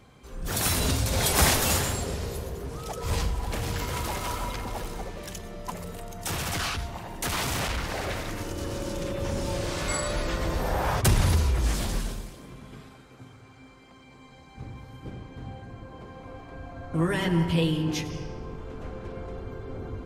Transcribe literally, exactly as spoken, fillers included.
Rampage.